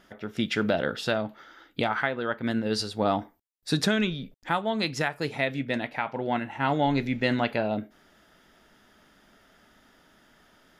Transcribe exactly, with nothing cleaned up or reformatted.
feature better. So yeah, I highly recommend those as well. So Tony, how long exactly have you been at Capital One, and how long have you been like a